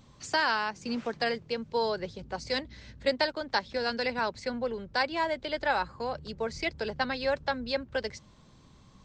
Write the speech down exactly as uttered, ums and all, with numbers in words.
sin importar el tiempo de gestación frente al contagio, dándoles la opción voluntaria de teletrabajo y, por cierto, les da mayor también protección